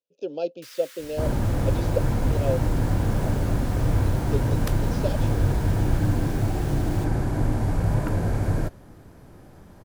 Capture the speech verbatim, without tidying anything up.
there might be something there. I just, you know, it, it, it's saturated.